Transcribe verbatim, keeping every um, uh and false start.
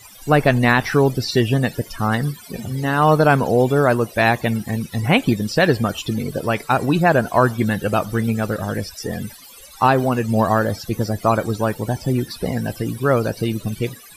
like a natural decision at the time. Yeah. Now that I'm older, I look back, and, and, and Hank even said as much to me, that like I, we had an argument about bringing other artists in. I wanted more artists because I thought it was like, well, that's how you expand, that's how you grow, that's how you become capable.